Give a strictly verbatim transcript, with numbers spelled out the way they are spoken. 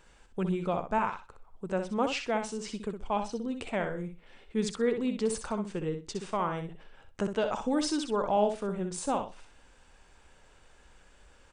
When he got back, with as much grass as he could possibly carry, he was greatly discomfited to find that the horses were all for himself.